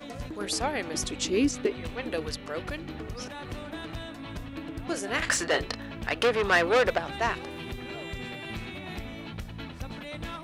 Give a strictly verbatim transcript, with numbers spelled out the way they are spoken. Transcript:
We're sorry, Mister Chase, that your window was broken. It was an accident. I give you my word about that.